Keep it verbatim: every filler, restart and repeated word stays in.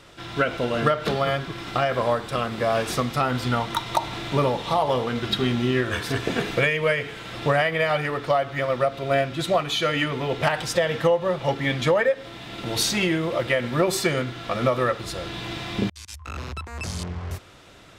rep the land. Rep the land. I have a hard time, guys. Sometimes, you know, a little hollow in between the ears. But anyway, we're hanging out here with Clyde Peel at Rep the Land. Just wanted to show you a little Pakistani Cobra. Hope you enjoyed it. We'll see you again real soon on another episode.